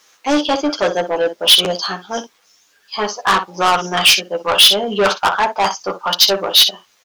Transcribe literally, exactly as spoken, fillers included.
اگه کسی تازه وارد باشه یا تنها کس ابزار نشده باشه یا فقط دست و پاچه باشه.